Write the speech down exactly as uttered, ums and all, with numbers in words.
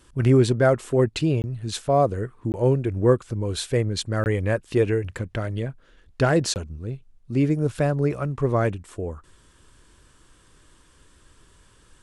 When he was about fourteen, his father, who owned and worked the most famous marionette theater in Catania, died suddenly, leaving the family unprovided for.